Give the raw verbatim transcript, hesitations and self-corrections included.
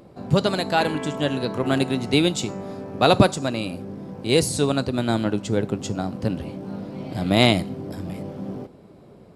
అద్భుతమైన కార్యములు చూసినట్లుగా కృపను అనుగ్రహించి దీవించి బలపరచమని యేసు ఉన్నతమైన నామమున అడుగుచు వేడుకొంచున్నాం తండ్రి. ఆమేన్.